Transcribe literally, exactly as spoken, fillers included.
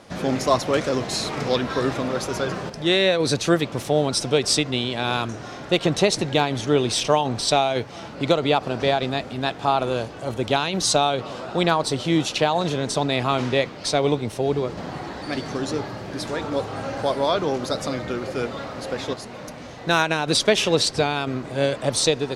Performance last week, they looked a lot improved from the rest of the season. Yeah, it was a terrific performance to beat Sydney. Um, their contested game's really strong, so you've got to be up and about in that in that part of the of the game. So we know it's a huge challenge and it's on their home deck, so we're looking forward to it. Matty Cruiser this week, not quite right, or was that something to do with the specialist? No, no, the specialists um, uh, have said that